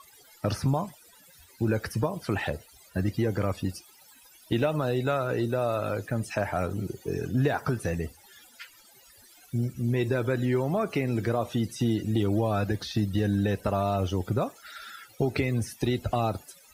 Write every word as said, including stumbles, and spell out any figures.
رسمه ولا كتبه في الحيط، هذيك هي غرافيتي. الا ما الا الا كانت صحيحه اللي عقلت عليه. مي دابا اليوم كاين الغرافيتي اللي هو هذاك الشيء ديال ليطراج وكذا، وكاين ستريت ارت